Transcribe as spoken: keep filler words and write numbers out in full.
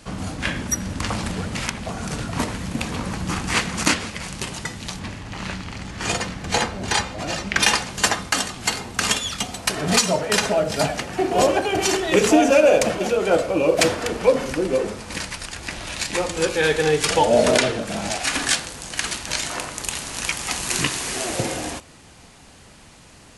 It's like that. It is, isn't it? It'll go, hello, come, we go. Not uh, going to need to pop. Oh, look at that.